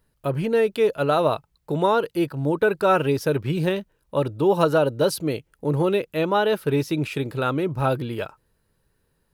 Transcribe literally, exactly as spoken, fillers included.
अभिनय के अलावा, कुमार एक मोटर कार रेसर भी हैं और दो हजार दस में उन्होंने एमआरएफ़ रेसिंग श्रृंखला में भाग लिया।